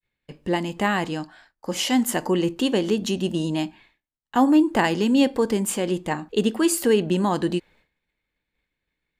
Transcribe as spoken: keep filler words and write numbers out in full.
planetario, coscienza collettiva e leggi divine, aumentai le mie potenzialità e di questo ebbi modo di